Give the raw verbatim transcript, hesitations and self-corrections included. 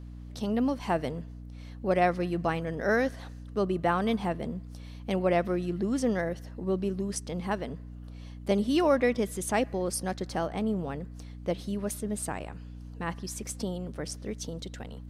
Kingdom of heaven. Whatever you bind on earth will be bound in heaven, and whatever you loose on earth will be loosed in heaven." Then he ordered his disciples not to tell anyone that he was the Messiah. Matthew sixteen, verse thirteen to twenty.